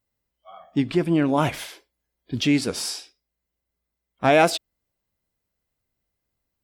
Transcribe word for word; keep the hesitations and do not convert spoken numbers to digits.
You've given your life to Jesus. I ask